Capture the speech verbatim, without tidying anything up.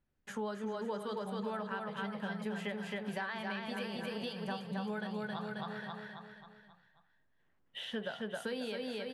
说，就是如果做同桌的话，本身可能就是比较暧昧，毕竟一部电影叫《同桌的你》嘛。是的，是的，所以